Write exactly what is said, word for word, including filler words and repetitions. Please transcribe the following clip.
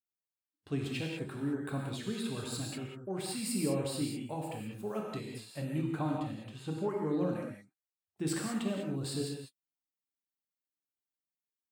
Please check the Career Compass Resource Center, or C C R C, often for updates and new content to support your learning. This content will assist